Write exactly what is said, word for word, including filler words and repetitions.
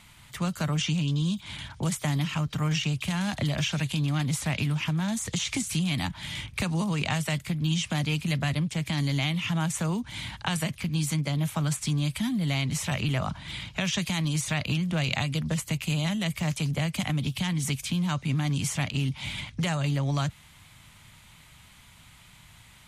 توك روجيهيني واستانا حوت روجيكا لأشرك نيوان إسرائيل وحماس شكستي هنا كبوه هو آزاد كرني جماريك لبارمتا كان للعين حماسو آزاد كرني زندان فلسطينية كان للعين إسرائيل هرشكان إسرائيل دواي آقر بستكيا لكاتيك داك أمريكان زكتين هاو بيماني إسرائيل داوي لولات